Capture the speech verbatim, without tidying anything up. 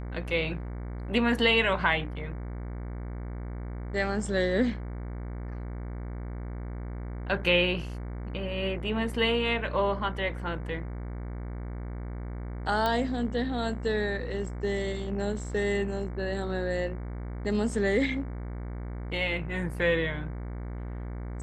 Ok. Demon Slayer o Haikyuu. Demon Slayer. Ok. Eh, Demon Slayer o Hunter x Hunter. Ay, Hunter x Hunter. Este, no sé, no sé, déjame ver. Demon Slayer. Eh, en serio.